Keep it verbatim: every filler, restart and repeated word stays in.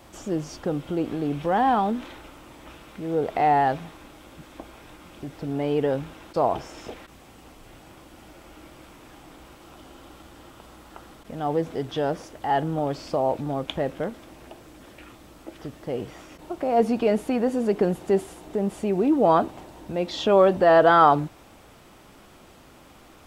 This is completely brown. You will add the tomato sauce. You can always adjust, add more salt, more pepper to taste. Okay, as you can see, this is the consistency we want. Make sure that um,